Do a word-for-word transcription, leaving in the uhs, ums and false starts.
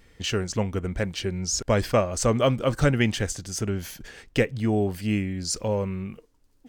insurance longer than pensions by far. So I'm, I'm I'm kind of interested to sort of get your views on